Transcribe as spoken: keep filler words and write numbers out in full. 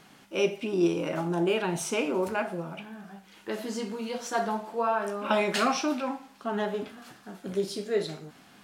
Et puis on allait rincer au lavoir. Ah, ouais. Elle faisait bouillir ça dans quoi alors? Un grand chaudron qu'on avait, des civeuses.